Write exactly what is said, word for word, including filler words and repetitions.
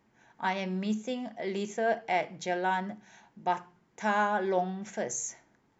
I am meeting Letha at Jalan Batalong first